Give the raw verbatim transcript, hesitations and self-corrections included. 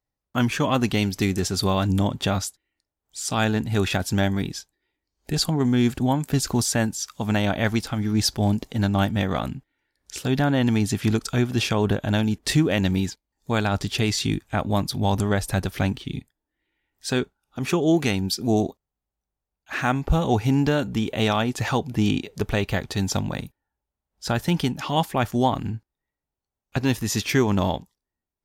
I'm sure other games do this as well and not just Silent Hill Shattered Memories. This one removed one physical sense of an A I every time you respawned in a nightmare run, slowed down enemies if you looked over the shoulder, and only two enemies were allowed to chase you at once while the rest had to flank you. So I'm sure all games will hamper or hinder the A I to help the, the player character in some way. So I think in Half-Life one, I don't know if this is true or not,